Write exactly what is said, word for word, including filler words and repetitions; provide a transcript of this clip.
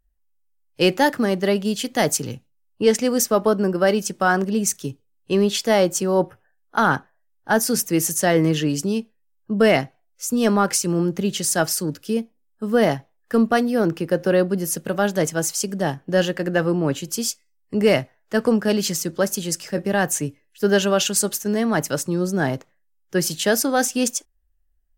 Итак, мои дорогие читатели, если вы свободно говорите по-английски и мечтаете об а. отсутствии социальной жизни, б. сне максимум три часа в сутки, в. компаньонке, которая будет сопровождать вас всегда, даже когда вы мочитесь, г. таком количестве пластических операций, что даже ваша собственная мать вас не узнает, то сейчас у вас есть